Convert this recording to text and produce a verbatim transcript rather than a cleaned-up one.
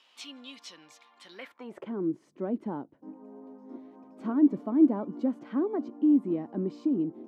eighteen newtons to lift these cans straight up. Time to find out just how much easier a machine